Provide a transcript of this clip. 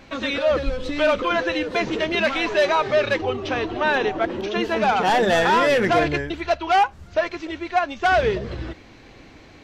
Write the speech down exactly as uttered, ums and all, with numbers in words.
seguidor, pero tú eres el imbécil de mierda que dice G, perre, concha de tu madre. ¿Para qué chucha dice G? ¿Ah? ¿Sabes qué significa tu G? ¿Sabes qué significa? Ni sabes.